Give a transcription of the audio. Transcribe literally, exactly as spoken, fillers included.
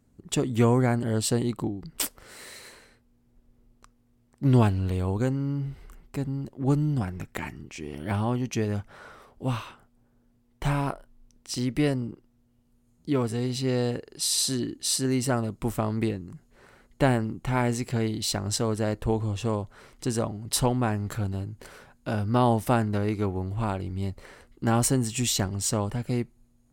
就油然而生一股暖流跟跟温暖的感觉，然后就觉得哇，他即便有着一些视视力上的不方便，但他还是可以享受在脱口秀这种充满可能呃冒犯的一个文化里面，然后甚至去享受，他可以